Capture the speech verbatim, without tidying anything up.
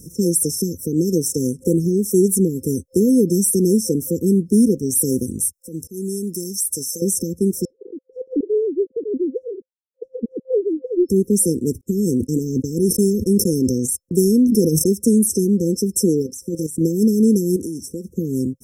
Place the shop for Mother's Day, then Whole Foods Market. They're your destination for unbeatable savings. From premium gifts to show-stopping food. three percent with Prime on all body care and candles. Then get a fifteen stem bunch of tulips for just nine ninety-nine each with Prime.